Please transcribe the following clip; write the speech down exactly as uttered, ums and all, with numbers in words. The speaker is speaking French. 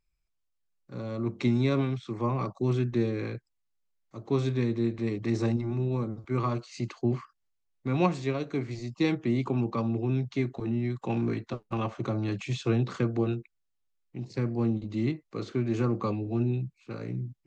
Euh, le Kenya, même souvent, à cause des, à cause des, des, des- des animaux un peu rares qui s'y trouvent. Mais moi, je dirais que visiter un pays comme le Cameroun, qui est connu comme étant en Afrique en miniature, serait une très bonne, une très bonne idée, parce que déjà, le Cameroun, ça a une